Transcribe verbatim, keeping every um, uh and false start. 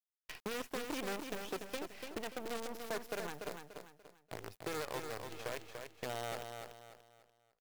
Nie ustąpimy w tym wszystkim i na pewno mnóstwo eksperymentów. Jest tyle od nas dzisiaj.